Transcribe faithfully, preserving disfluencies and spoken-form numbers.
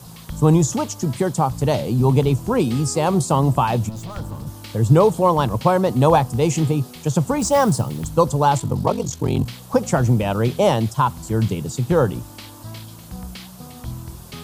So when you switch to Pure Talk today, you'll get a free Samsung five G smartphone. There's no four-line requirement, no activation fee, just a free Samsung that's built to last with a rugged screen, quick charging battery, and top-tier data security.